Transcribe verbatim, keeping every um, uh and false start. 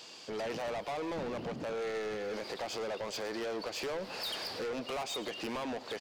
En la isla de La Palma, una apuesta de, en este caso de la Consejería de Educación, eh, un plazo que estimamos que